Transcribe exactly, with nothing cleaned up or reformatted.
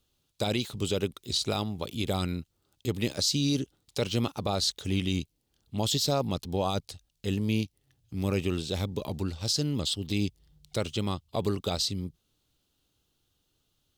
تاریخ بزرگ اسلام و ایران ابن اثیر ترجمہ عباس خلیلی مؤسسہ مطبوعات علمی مرج الذهب ابو الحسن مسعودی ترجمہ ابو القاسم